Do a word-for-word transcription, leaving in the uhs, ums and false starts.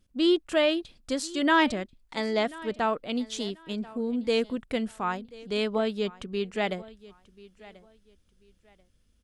Betrayed, disunited, and left without any chief in whom they could confide, they were yet to be dreaded.